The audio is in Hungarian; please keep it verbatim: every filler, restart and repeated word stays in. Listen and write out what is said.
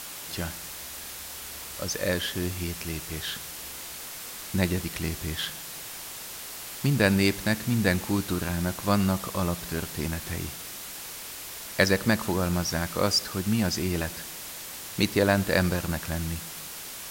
Az első hét lépés. Negyedik lépés. Minden népnek, minden kultúrának vannak alaptörténetei. Ezek megfogalmazzák azt, hogy mi az élet, mit jelent embernek lenni.